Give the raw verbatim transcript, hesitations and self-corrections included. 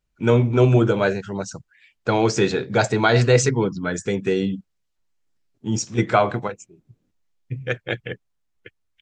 Não, não muda mais a informação. Então, ou seja, gastei mais de dez segundos, mas tentei explicar o que pode ser.